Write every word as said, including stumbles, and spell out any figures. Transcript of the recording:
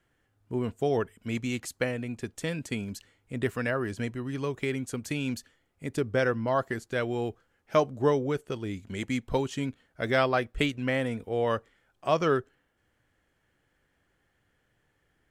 Moving forward, maybe expanding to ten teams in different areas, maybe relocating some teams into better markets that will help grow with the league. Maybe poaching a guy like Peyton Manning or other